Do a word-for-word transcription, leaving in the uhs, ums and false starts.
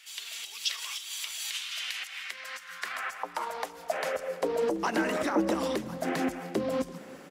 Anaricata.